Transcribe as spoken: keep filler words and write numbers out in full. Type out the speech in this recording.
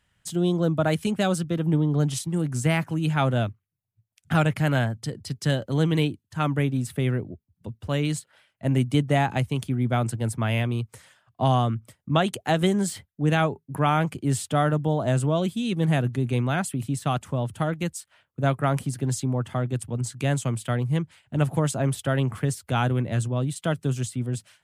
to New England, but I think that was a bit of New England just knew exactly how to how to kind of to, to, to eliminate Tom Brady's favorite plays, and they did that. I think he rebounds against Miami. Um, Mike Evans without Gronk is startable as well. He even had a good game last week. He saw twelve targets. Without Gronk, he's going to see more targets once again, so I'm starting him. And, of course, I'm starting Chris Godwin as well. You start those receivers.